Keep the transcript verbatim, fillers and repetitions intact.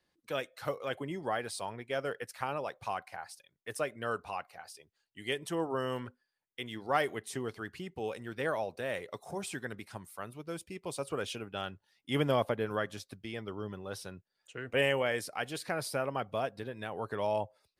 like, co- like when you write a song together, it's kind of like podcasting. It's like nerd podcasting. You get into a room and you write with two or three people and you're there all day. Of course, you're going to become friends with those people. So that's what I should have done, even though if I didn't write, just to be in the room and listen. True. But anyways, I just kind of sat on my butt, didn't network at all.